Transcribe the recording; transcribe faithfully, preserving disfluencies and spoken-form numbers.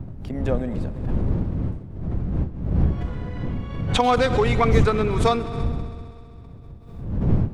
김정윤 기자입니다. 청와대 고위 관계자는 우선